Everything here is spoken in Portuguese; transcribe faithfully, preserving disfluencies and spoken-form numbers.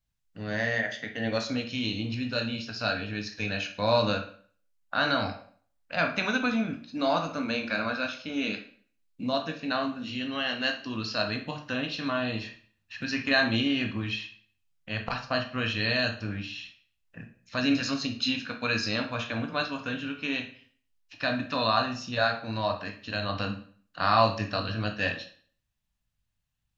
Não é, acho que é aquele negócio meio que individualista, sabe? Às vezes que tem na escola. Ah, não. É, tem muita coisa de nota também, cara, mas acho que nota final do dia não é, não é tudo, sabe? É importante, mas acho que você criar amigos, é, participar de projetos, fazer iniciação científica, por exemplo, acho que é muito mais importante do que ficar bitolado e se ah, com nota, tirar nota alta e tal das matérias.